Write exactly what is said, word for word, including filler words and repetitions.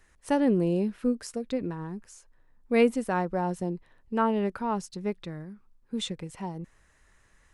Suddenly, Fuchs looked at Max, raised his eyebrows, and nodded across to Victor, who shook his head.